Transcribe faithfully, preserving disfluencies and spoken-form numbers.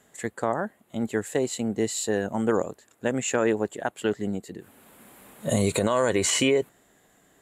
electric car and you're facing this uh, on the road. Let me show you what you absolutely need to do. And you can already see it.